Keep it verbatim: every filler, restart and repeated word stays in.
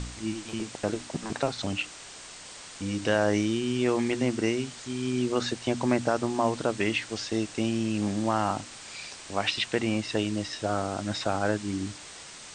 e telecomunicações. E daí eu me lembrei que você tinha comentado uma outra vez que você tem uma vasta experiência aí nessa, nessa área de